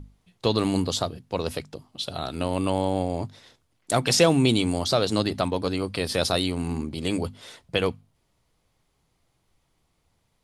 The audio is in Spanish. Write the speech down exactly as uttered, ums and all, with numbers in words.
todo el mundo sabe por defecto. O sea, no, no. Aunque sea un mínimo, ¿sabes? No, di- tampoco digo que seas ahí un bilingüe, pero